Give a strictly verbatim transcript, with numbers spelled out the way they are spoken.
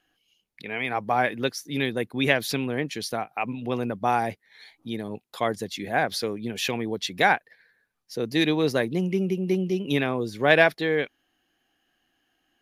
You know what I mean? I'll buy it. Looks, you know, like we have similar interests. I, I'm willing to buy, you know, cards that you have. So, you know, show me what you got. So, dude, it was like ding, ding, ding, ding, ding. You know, it was right after